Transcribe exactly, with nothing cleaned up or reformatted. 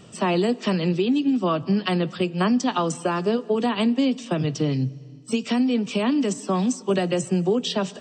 Zeile kann in wenigen Worten eine prägnante Aussage oder ein Bild vermitteln. Sie kann den Kern des Songs oder dessen Botschaft